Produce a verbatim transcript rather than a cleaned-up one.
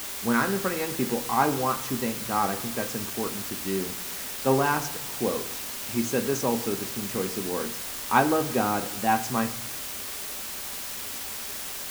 When I'm in front of young people, I want to thank God. I think that's important to do. The last quote, he said this also at the Teen Choice Awards. I love God. That's my